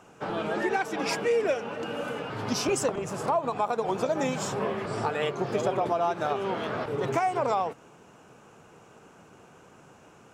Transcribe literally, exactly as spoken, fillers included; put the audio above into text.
Die lassen die spielen. Die schießen wenigstens Frauen und machen unsere nicht. Alle, guck dich das doch mal an. Da. Keiner drauf.